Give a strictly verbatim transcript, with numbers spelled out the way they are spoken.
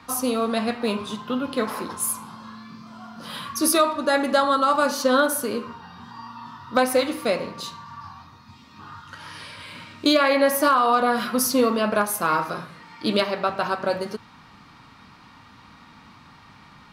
Senhor, eu me arrependo de tudo que eu fiz. Se o Senhor puder me dar uma nova chance, vai ser diferente. E aí nessa hora o Senhor me abraçava e me arrebatava para dentro